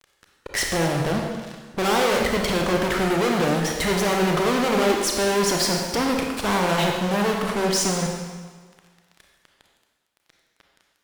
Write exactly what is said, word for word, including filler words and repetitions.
Explorer, when I went to the table between the windows to examine the golden white sprays of some delicate flower I had never before seen.